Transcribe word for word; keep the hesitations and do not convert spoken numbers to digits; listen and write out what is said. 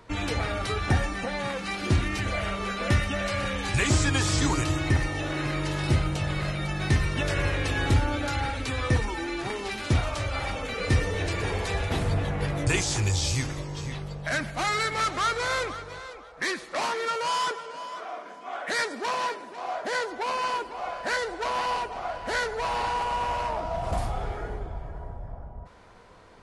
Nation is unity. Nation is you. And finally, my brethren, be strong in the Lord. His word, His word, His word, His word.